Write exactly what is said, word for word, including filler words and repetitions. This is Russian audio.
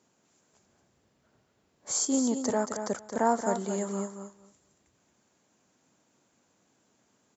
синий трактор право лево